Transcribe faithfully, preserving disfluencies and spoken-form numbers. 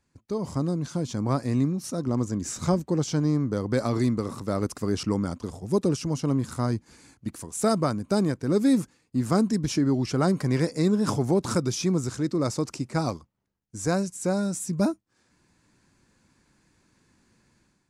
בתור חנה עמיחי שאמרה, אין לי מושג למה זה נסחב כל השנים, בהרבה ערים ברחבי הארץ כבר יש לא מעט רחובות על שמו של עמיחי, בכפר סבא, נתניה, תל אביב, הבנתי שבירושלים כנראה אין רחובות חדשים, אז החליטו לעשות כיכר. זה, זה הסיבה?